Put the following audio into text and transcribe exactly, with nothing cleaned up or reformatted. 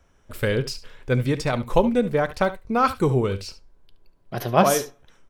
fällt, dann wird er am kommenden Werktag nachgeholt. Warte, was? Weil,